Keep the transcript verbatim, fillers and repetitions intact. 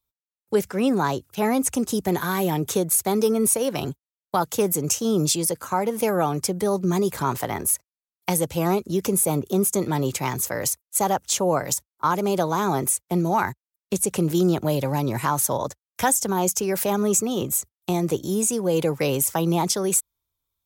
With Greenlight, parents can keep an eye on kids' spending and saving, while kids and teens use a card of their own to build money confidence. As a parent, you can send instant money transfers, set up chores, automate allowance, and more. It's a convenient way to run your household, customized to your family's needs, and the easy way to raise financially